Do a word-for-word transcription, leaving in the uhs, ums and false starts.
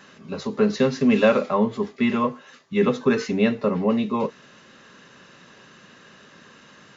La suspensión similar a un suspiro y el oscurecimiento armónico